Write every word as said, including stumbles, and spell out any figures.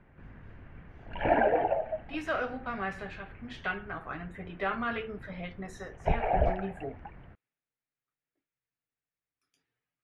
Diese Europameisterschaften standen auf einem für die damaligen Verhältnisse sehr hohen Niveau.